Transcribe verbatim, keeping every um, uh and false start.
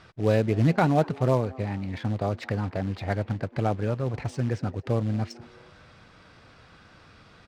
وبيغنيك عن وقت فراغك يعني عشان ما تقعدش كده ما تعملش حاجة، فأنت بتلعب رياضة وبتحسّن جسمك وتطوّر من نَفْسك.